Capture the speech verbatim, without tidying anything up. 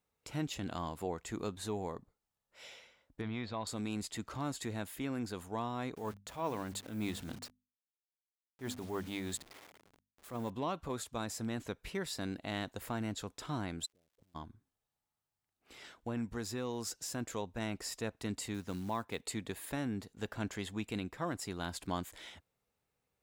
tension of, or to absorb. Bemuse also means to cause to have feelings of wry or tolerant amusement. Here's the word used from a blog post by Samantha Pearson at the Financial Times dot com. When Brazil's central bank stepped into the market to defend the country's weakening currency last month,